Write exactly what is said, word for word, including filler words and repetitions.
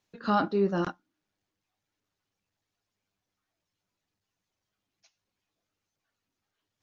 We can't do that.